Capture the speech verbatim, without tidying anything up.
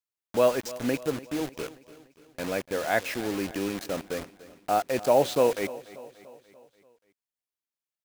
Well, it's to make them feel good, and like they're actually doing something. Uh, it's also a